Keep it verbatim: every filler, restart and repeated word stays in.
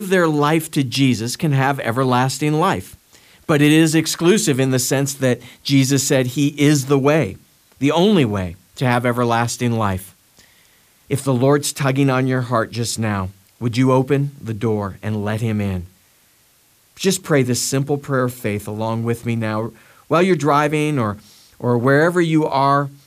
their life to Jesus can have everlasting life. But it is exclusive in the sense that Jesus said he is the way, the only way to have everlasting life. If the Lord's tugging on your heart just now, would you open the door and let him in? Just pray this simple prayer of faith along with me now while you're driving or, or wherever you are.